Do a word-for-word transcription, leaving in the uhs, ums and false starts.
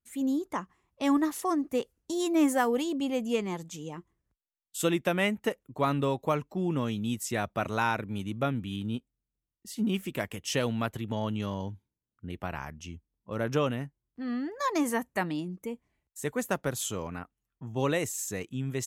infinita e una fonte inesauribile di energia. Solitamente, quando qualcuno inizia a parlarmi di bambini, significa che c'è un matrimonio nei paraggi. Ho ragione? Mm, non esattamente. Se questa persona volesse investire